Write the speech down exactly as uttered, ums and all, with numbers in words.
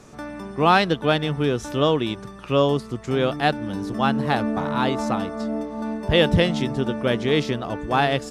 Grind the grinding wheel slowly to close to drill Edmonds one half by eyesight. Pay attention to the graduation of Y-axis